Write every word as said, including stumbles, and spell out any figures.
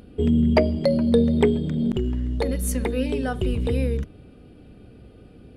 And it's a really lovely view.